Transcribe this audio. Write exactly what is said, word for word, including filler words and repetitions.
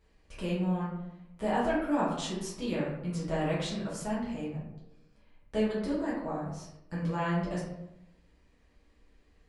Game on, the other craft should steer in the direction of Sandhaven. They would do likewise, and land as